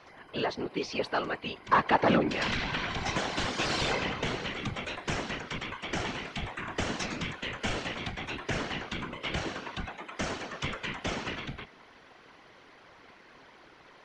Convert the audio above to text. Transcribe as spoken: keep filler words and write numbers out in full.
Les notícies del matí a Catalunya.